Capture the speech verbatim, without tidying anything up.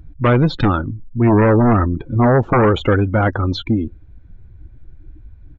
By this time, we were alarmed and all four started back on ski.